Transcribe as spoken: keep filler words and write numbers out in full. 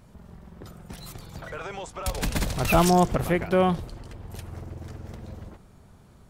Perdemos Bravo. Matamos, perfecto.